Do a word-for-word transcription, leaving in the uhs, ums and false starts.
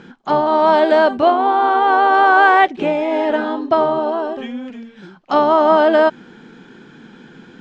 All aboard, get on board. All aboard.